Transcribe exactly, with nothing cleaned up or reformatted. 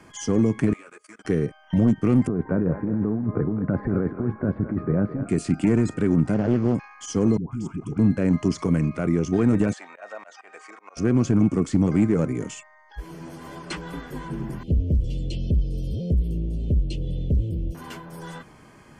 Solo quería decir que, muy pronto estaré haciendo un preguntas y respuestas equis de, así que si quieres preguntar algo, solo pregunta en tus comentarios. Bueno, ya sin nada más que decir, nos vemos en un próximo vídeo. Adiós.